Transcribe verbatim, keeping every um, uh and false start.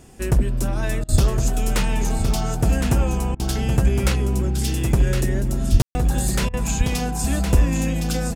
Приобретай все, что вижу с мотылёк и дыма сигарет, вкусневшие цветы.